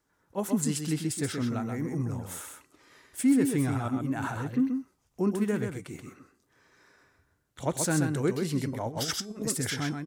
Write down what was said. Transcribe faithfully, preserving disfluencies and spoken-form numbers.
Offensichtlich ist er schon lange im Umlauf. Viele Finger haben ihn erhalten und wieder weggegeben. Trotz seiner deutlichen Gebrauchsspuren ist der Schein